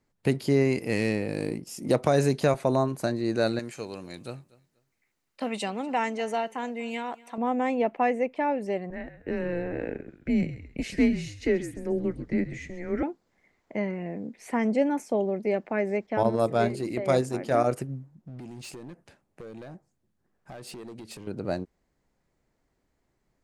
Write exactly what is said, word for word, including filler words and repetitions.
Peki e, yapay zeka falan sence ilerlemiş olur muydu? Tabii canım, bence zaten dünya tamamen yapay zeka üzerine e, bir işleyiş içerisinde olurdu diye düşünüyorum. E, sence nasıl olurdu? Yapay zeka Vallahi nasıl bence bir şey yapay zeka yapardı? artık bilinçlenip böyle her şeyi ele geçirirdi bence.